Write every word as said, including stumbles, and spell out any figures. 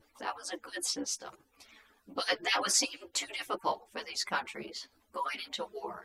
That was a good system. But that would seem too difficult for these countries going into war.